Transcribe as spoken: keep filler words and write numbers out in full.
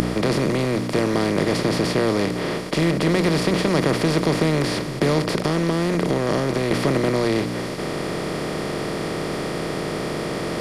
It doesn't mean their mind, I guess, necessarily. Do you, do you make a distinction, like are physical things built on mind, or are they fundamentally